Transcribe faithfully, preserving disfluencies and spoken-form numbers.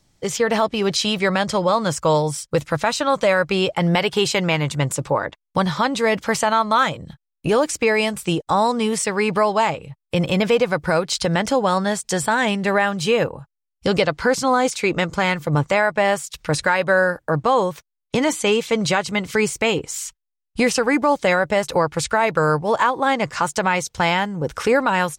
is here to help you achieve your mental wellness goals with professional therapy and medication management support. one hundred percent online. You'll experience the all-new Cerebral Way, an innovative approach to mental wellness designed around you. You'll get a personalized treatment plan from a therapist, prescriber, or both in a safe and judgment-free space. Your Cerebral therapist or prescriber will outline a customized plan with clear milestones